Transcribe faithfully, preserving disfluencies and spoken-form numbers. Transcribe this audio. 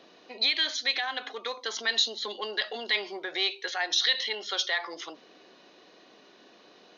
Jedes vegane Produkt, das Menschen zum Umdenken bewegt, ist ein Schritt hin zur Stärkung von